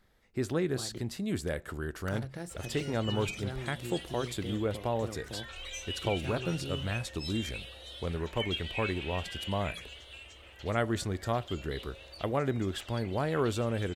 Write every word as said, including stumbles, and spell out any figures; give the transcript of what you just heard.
His latest continues that career trend of taking on the most impactful parts of U S politics. It's called Weapons of Mass Delusion, when the Republican Party lost its mind. When I recently talked with Draper, I wanted him to explain why Arizona had